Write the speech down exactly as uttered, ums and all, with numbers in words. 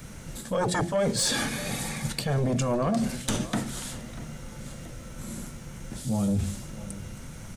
My two points can be drawn on. One.